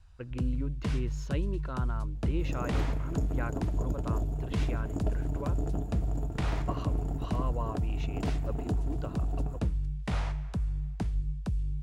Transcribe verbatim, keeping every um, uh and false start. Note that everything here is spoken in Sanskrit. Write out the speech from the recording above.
कारगिल्युद्धे सैनिकानां देशाय प्राणत्यागं कुर्वतां दृश्यानि दृष्ट्वा अहं भावावेशेन अभिभूतः अभवम्।